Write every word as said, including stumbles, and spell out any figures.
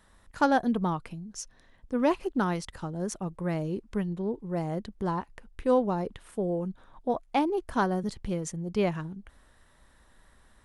Colour and markings. The recognised colours are grey, brindle, red, black, pure white, fawn, or any colour that appears in the Deerhound.